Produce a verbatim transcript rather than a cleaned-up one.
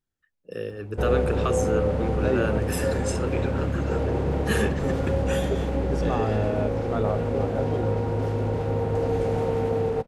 آه، بتاع بنك الحظ ده بيكون كلها ايوه. نجاسات صغيرة. بتسمع آه، بتسمع العربيات ولا؟